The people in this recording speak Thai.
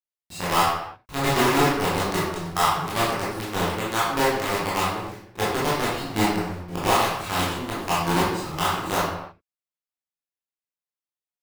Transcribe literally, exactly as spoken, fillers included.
ใช่ไหมถ้าไม่รู้เรื่องผลมันติดต่างๆว่าจะเป็นหน่วยเป็นนักเล่นอะไรประมาณนี้ผมก็ต้องไปที่ดินหรือว่าใครที่มีความรู้สามารถที่จะ